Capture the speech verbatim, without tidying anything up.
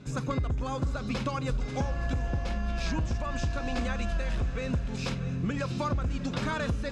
Quando aplaudes a vitória do outro, juntos vamos caminhar e ter rebentos. Melhor forma de educar é ser